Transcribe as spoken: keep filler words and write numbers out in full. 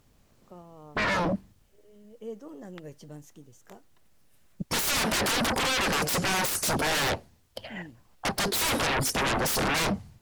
か。えー、えーどんなのが一番好きですか？私はフライドポテトが一番好きで、うん。あとキューブも好きなんですよね。